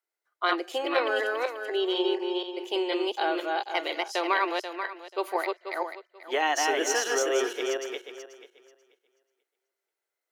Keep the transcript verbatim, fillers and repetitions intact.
on the kingdom of earth meeting the kingdom of uh, heaven. So, Martin, go for it. Yeah, so this is really